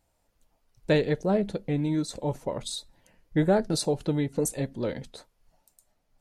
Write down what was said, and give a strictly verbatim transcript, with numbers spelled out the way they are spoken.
They apply to any use of force, regardless of the weapon's appellate.